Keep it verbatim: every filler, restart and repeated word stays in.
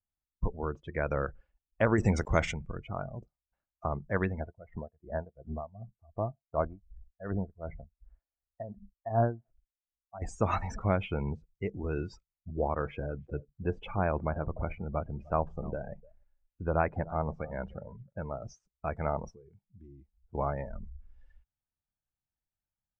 put words together. Everything's a question for a child. Um, everything has a question mark at the end of it. Mama, papa, doggy, everything's a question. And as I saw these questions, it was watershed that this child might have a question about himself someday that I can't honestly answer him unless I can honestly be who I am.